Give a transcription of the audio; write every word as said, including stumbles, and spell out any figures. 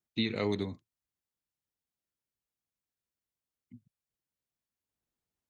كتير أوي دول.